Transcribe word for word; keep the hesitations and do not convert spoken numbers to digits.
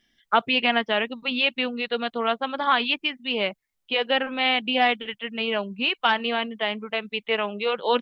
आप ये कहना चाह रहे हो कि भाई ये पीऊंगी तो मैं थोड़ा सा, मतलब हाँ ये चीज भी है कि अगर मैं डिहाइड्रेटेड नहीं रहूंगी, पानी वानी टाइम टू टाइम पीते रहूंगी और और